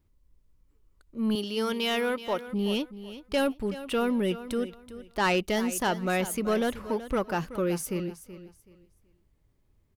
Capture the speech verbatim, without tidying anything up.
মিলিয়নেয়াৰৰ পত্নীয়ে তেওঁৰ পুত্ৰৰ মৃত্যুত টাইটান ছাবমাৰ্ছিবলত শোক প্ৰকাশ কৰিছিল।